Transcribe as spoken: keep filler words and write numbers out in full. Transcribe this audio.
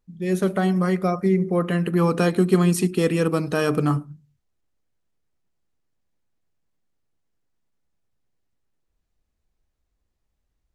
ऐसा टाइम भाई काफी इम्पोर्टेंट भी होता है, क्योंकि वहीं से कैरियर बनता है अपना।